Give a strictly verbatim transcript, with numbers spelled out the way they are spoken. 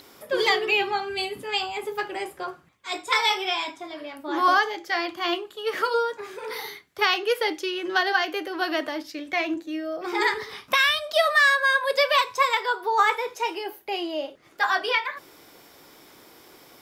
तू लग रही है मम्मी इसमें, ऐसे पकड़ो इसको। अच्छा लग रहा है, अच्छा लग रहा है, बहुत, बहुत अच्छा है। Thank you thank you Sachin, मला माहिती आहे तू बघत असशील। थैंक यू थैंक यू मामा, मुझे भी अच्छा लगा, बहुत अच्छा गिफ्ट है ये। तो अभी है ना